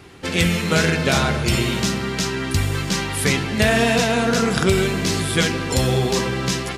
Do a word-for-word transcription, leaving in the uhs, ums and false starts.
Immer daarheen, vind nergens een oor.